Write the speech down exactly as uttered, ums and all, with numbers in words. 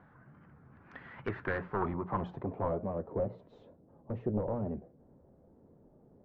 If therefore he would promise to comply with my requests, I should not iron him.